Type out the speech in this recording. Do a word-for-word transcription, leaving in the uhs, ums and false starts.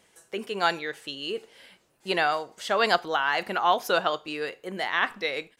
thinking on your feet, you know, showing up live can also help you in the acting.